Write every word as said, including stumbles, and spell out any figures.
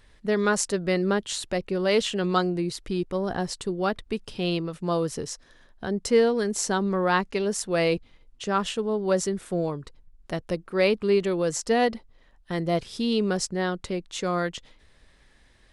There must have been much speculation among these people as to what became of Moses, until in some miraculous way Joshua was informed that the great leader was dead and that he must now take charge.